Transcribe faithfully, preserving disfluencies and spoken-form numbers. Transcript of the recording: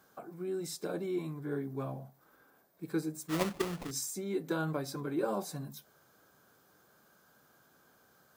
not really studying very well. Because it's one thing to see it done by somebody else, and it's